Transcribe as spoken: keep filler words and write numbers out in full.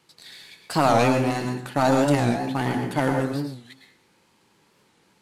Cryonet, Cryonet, Plant Carbons.